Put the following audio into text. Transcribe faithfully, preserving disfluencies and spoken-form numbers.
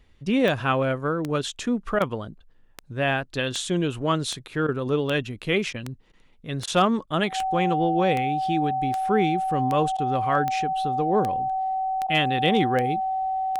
The idea, however, was too prevalent that as soon as one secured a little education, in some unexplainable way he would be free from most of the hardships of the world, and at any rate,